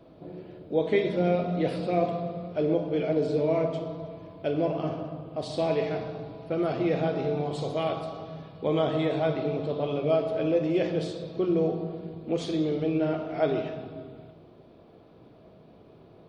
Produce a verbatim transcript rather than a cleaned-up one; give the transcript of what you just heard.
وكيف يختار المقبل على الزواج المرأة الصالحة؟ فما هي هذه المواصفات وما هي هذه المتطلبات الذي يحرص كل مسلم منا عليها؟